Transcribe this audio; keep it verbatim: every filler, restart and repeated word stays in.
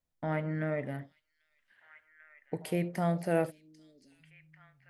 Aynen öyle. O Cape Town taraflarını alacağım.